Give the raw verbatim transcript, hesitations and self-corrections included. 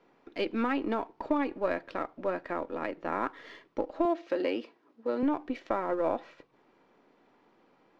It might not quite work out, work out like that, but hopefully we'll not be far off.